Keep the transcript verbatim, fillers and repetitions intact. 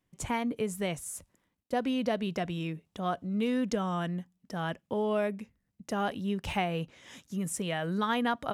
ten is this: w w w dot new dawn dot org dot u k. You can see a lineup of